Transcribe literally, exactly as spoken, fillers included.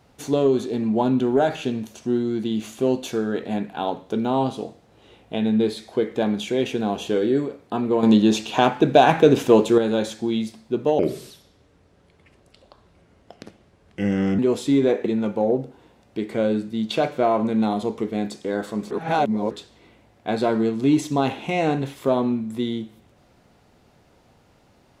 flows in one direction through the filter and out the nozzle. And in this quick demonstration I'll show you, I'm going to just cap the back of the filter as I squeeze the bulb. And you'll see that in the bulb, because the check valve in the nozzle prevents air from passing out. As I release my hand from the